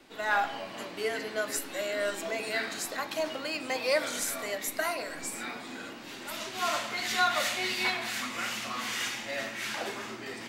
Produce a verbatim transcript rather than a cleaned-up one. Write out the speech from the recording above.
About the building upstairs, Meg Everidge just, I can't believe Meg Everidge just stay upstairs. You want a picture of a video?